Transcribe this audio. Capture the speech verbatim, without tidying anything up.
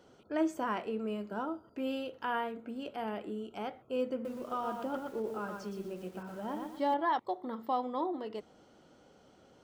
Lấy xài email go bible at awr dot org mấy cái tao ra. Giờ ra cốc nào phone nó mấy cái